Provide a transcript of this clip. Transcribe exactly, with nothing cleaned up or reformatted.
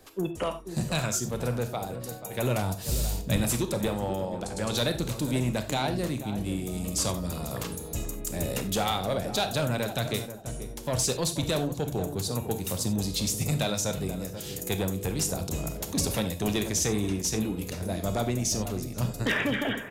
Tutto. si potrebbe fare. Perché allora, beh, innanzitutto abbiamo, beh, abbiamo già detto che tu vieni da Cagliari, quindi insomma eh, già, vabbè, già, già è una realtà che forse ospitiamo un po' poco, sono pochi forse i musicisti dalla Sardegna che abbiamo intervistato, ma questo fa niente, vuol dire che sei, sei l'unica, dai, va, va benissimo così, no?